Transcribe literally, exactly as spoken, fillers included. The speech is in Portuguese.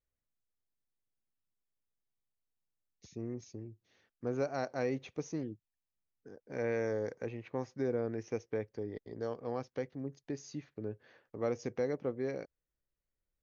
Sim, sim. Mas a- a- aí, tipo assim, é, a gente considerando esse aspecto aí, ainda é um é um aspecto muito específico, né? Agora você pega pra ver.